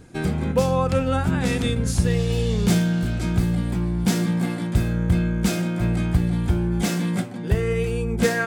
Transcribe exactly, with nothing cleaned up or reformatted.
borderline insane. Laying down